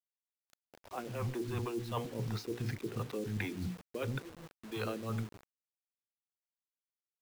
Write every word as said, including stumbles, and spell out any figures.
I have disabled some of the certificate authorities, but they are not